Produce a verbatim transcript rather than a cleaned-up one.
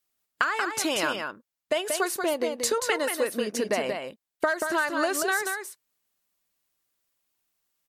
I am, I am Tam. Tam. Thanks, Thanks for spending, for spending two, two minutes, minutes with me today. today. First, First time, time listeners, listeners